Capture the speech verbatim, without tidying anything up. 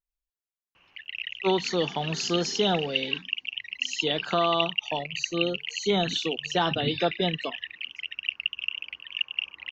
疏齿红丝线为茄科红丝线属下的一个变种。